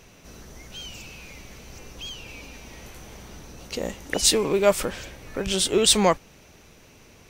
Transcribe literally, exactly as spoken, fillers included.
Okay, let's see what we got for, for just, ooh, some more.